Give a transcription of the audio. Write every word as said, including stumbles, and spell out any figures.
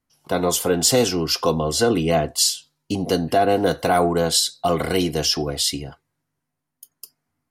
Tant els francesos com els aliats intentaren atraure's al rei de Suècia.